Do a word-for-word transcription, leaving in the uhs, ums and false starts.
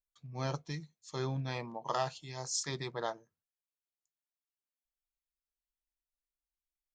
Su muerte fue una hemorragia cerebral.